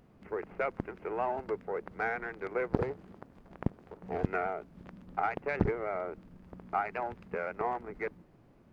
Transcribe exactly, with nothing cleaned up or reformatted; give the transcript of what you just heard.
for its substance alone, but for its manner and delivery. And uh, I tell you, uh, I don't uh, normally get